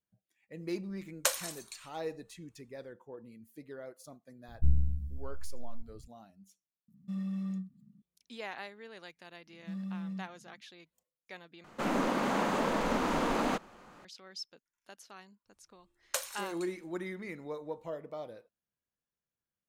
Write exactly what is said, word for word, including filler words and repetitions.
And maybe we can kind of tie the two together, Courtney, and figure out something that works along those lines. Yeah, I really like that idea. Um, that was actually going to be my source, but that's fine. That's cool. Um, Wait, what do you, what do you mean? What, what part about it?